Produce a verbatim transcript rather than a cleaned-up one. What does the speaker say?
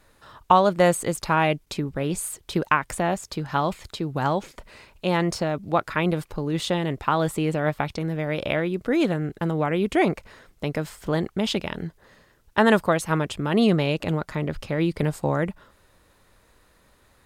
All of this is tied to race, to access, to health, to wealth, and to what kind of pollution and policies are affecting the very air you breathe and, and the water you drink. Think of Flint, Michigan. And then, of course, how much money you make and what kind of care you can afford.